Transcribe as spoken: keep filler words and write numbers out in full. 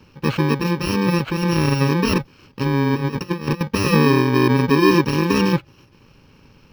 pasan de treinta años se van a vender en